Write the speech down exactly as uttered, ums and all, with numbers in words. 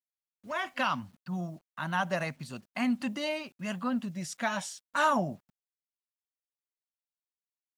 Welcome to another episode, and today we are going to discuss how